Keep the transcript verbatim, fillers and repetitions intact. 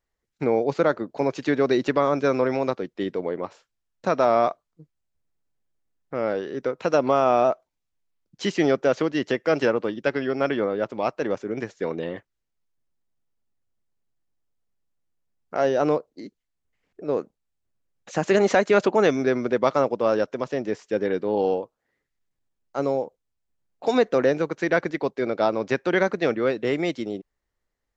のおそらくこの地球上で一番安全な乗り物だと言っていいと思います。ただ、はい、えっと、ただまあ、機種によっては正直欠陥値だろうと言いたくなるようなやつもあったりはするんですよね。はい、あの、いのさすがに最近はそこで全部でバカなことはやってませんでしたけれど、あの、コメット連続墜落事故っていうのが、あのジェット旅客機の黎明期に